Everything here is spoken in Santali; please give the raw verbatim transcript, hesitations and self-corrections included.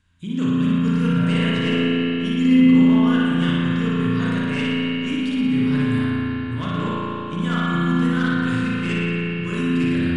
ᱤᱧ ᱫᱚ ᱵᱟᱹᱧ ᱯᱟᱹᱛᱭᱟᱹᱣ ᱫᱟᱲᱮᱭᱟᱜᱼᱟ ᱡᱮ ᱤᱧᱨᱮᱱ ᱜᱚ-ᱵᱟᱵᱟ ᱤᱧᱟᱹᱜ ᱯᱟᱹᱛᱭᱟᱹᱣ ᱵᱮᱣᱦᱟᱨ ᱠᱟᱛᱮ ᱤᱧ ᱠᱤᱱ ᱵᱮᱣᱦᱟᱨᱤᱧᱟ᱾ ᱱᱚᱣᱟ ᱫᱚ ᱤᱧᱟᱹᱜ ᱩᱠᱩ ᱛᱮᱱᱟᱜ ᱜᱟᱹᱦᱤᱨ ᱛᱮ ᱵᱟᱹᱲᱤᱡ ᱜᱮ ᱠᱟᱱᱟ᱾